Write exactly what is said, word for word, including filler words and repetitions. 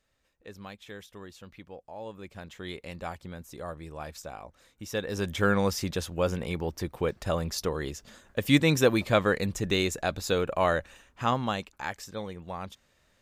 as Mike shares stories from people all over the country and documents the R V lifestyle. He said as a journalist, he just wasn't able to quit telling stories. A few things that we cover in today's episode are how Mike accidentally launched